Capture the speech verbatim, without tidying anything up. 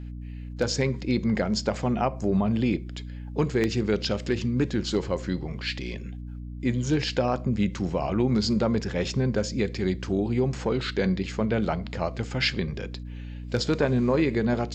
Das hängt eben ganz davon ab, wo man lebt und welche wirtschaftlichen Mittel zur Verfügung stehen. Inselstaaten wie Tuvalu müssen damit rechnen, dass ihr Territorium vollständig von der Landkarte verschwindet. Das wird eine neue Generation